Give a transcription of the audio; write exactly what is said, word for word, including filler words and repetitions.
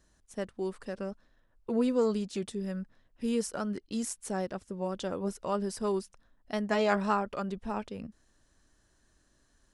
said Wolfkettle. "We will lead you to him. He is on the east side of the water with all his host, and they are hard on departing."